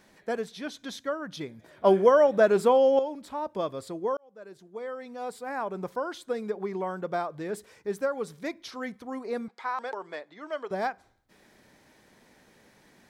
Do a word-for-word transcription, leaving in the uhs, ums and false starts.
that is just discouraging. A world that is all on top of us. A world that is wearing us out. And the first thing that we learned about this is there was victory through empowerment. Do you remember that?